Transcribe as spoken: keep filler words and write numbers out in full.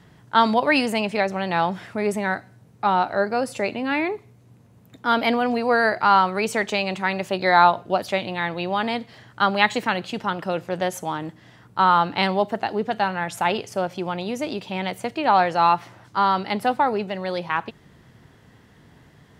Um, what we're using, if you guys want to know, we're using our uh, Ergo straightening iron. Um, and when we were um, researching and trying to figure out what straightening iron we wanted, um, we actually found a coupon code for this one. Um, and we'll put that, we put that on our site, so if you want to use it, you can. It's fifty dollars off. Um, and so far, we've been really happy.